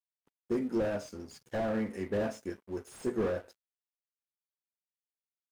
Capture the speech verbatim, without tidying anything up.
big glasses, carrying a basket with cigarettes